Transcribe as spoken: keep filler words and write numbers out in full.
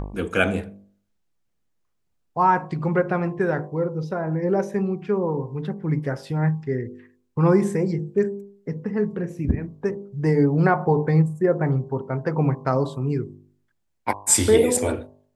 de Ucrania. Ah, estoy completamente de acuerdo. O sea, él hace mucho, muchas publicaciones que uno dice, "Ey, este, es- este es el presidente de una potencia tan importante como Estados Unidos". Así es, Pero, man.